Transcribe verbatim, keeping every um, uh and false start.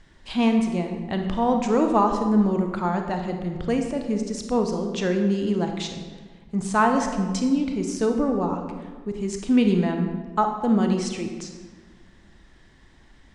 hands again, and Paul drove off in the motor car that had been placed at his disposal during the election, and Silas continued his sober walk with his committee men up the muddy streets.